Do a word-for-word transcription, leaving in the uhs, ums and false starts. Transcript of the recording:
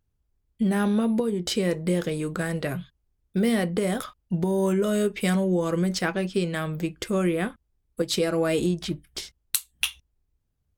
Nam maboco tye adek i Uganda. Me adek bor loyo pien oworo me cake ki i nam Victoria ocito wa i Egypt.